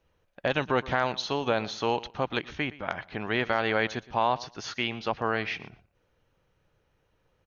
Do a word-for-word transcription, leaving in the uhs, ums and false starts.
Edinburgh Council then sought public feedback and re-evaluated part of the scheme's operation.